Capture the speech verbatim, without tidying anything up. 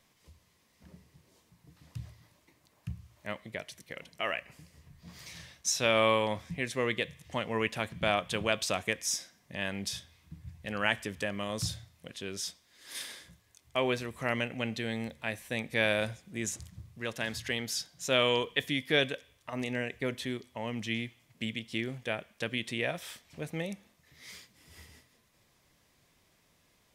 Oh, we got to the code. All right. So here's where we get to the point where we talk about uh, WebSockets and interactive demos, which is always a requirement when doing, I think, uh, these real-time streams. So if you could, on the internet, go to O M G B B Q dot W T F with me.